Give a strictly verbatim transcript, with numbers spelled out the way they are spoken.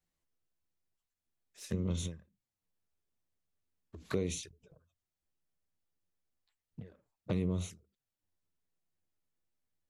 すみません。うっかりしちゃった。いや、あります。